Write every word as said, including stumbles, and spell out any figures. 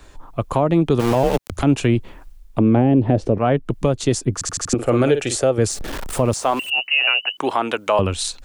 According to the law of the country, a man has the right to purchase exemption from military service for a sum of two hundred dollars.